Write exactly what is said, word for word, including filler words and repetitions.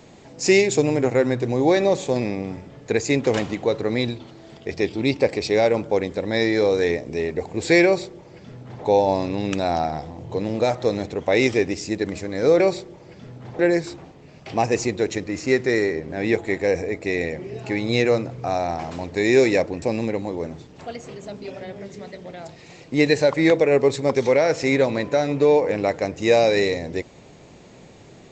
Sí, son números realmente muy buenos, son trescientos veinticuatro mil este, turistas que llegaron por intermedio de, de los cruceros, con, una, con un gasto en nuestro país de diecisiete millones de dólares, más de ciento ochenta y siete navíos que, que, que vinieron a Montevideo y a Punta. Son números muy buenos. ¿Cuál es el desafío para la próxima temporada? Y el desafío para la próxima temporada es seguir aumentando en la cantidad de... de